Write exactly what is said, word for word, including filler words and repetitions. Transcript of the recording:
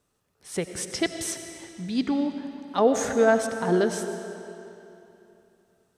Sechs Tipps, wie du aufhörst, alles